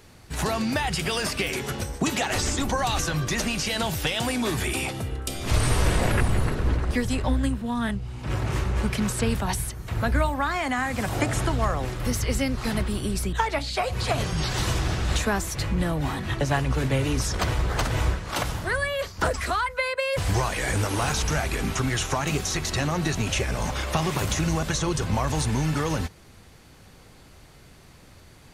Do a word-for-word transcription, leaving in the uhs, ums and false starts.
For a magical escape, we've got a super awesome Disney Channel family movie. You're the only one who can save us. My girl Raya and I are gonna fix the world. This isn't gonna be easy. I just shape change. Trust no one. Does that include babies? Really? A con baby? Raya and the Last Dragon premieres Friday at six ten on Disney Channel, followed by two new episodes of Marvel's Moon Girl and